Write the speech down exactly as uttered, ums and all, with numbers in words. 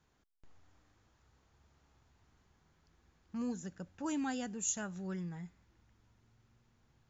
музыка пой моя душа вольно